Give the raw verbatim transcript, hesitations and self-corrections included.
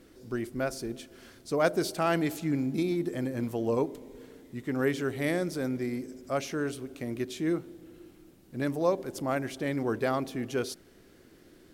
brief message. So at this time, if you need an envelope, you can raise your hands and the ushers can get you an envelope. It's my understanding we're down to just